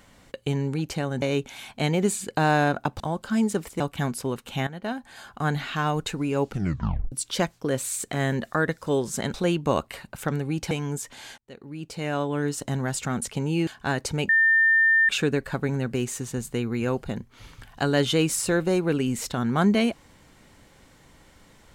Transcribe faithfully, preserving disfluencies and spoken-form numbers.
in retail today, and it is uh, all kinds of the Council of Canada on how to reopen. It's checklists and articles and playbook from the retailers that retailers and restaurants can use uh, to make sure they're covering their bases as they reopen. A Leger survey released on Monday